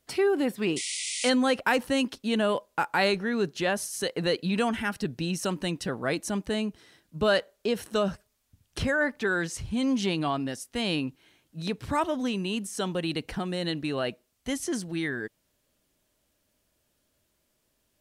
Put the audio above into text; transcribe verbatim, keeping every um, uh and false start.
two this week. And like, I think, you know, I agree with Jess that you don't have to be something to write something. But if the character's hinging on this thing, you probably need somebody to come in and be like, this is weird.